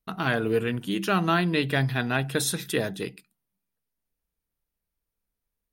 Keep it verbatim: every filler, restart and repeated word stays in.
A elwir yn gydrannau neu ganghennau cysylltiedig.